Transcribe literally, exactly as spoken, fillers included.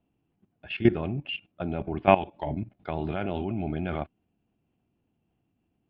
Així doncs, en abordar el com caldrà en algun moment agafar